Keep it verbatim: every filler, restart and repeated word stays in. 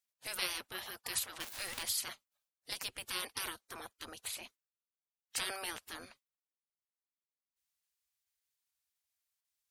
Hyvä ja paha kasvavat yhdessä, likipitäen erottamattomiksi. John Milton.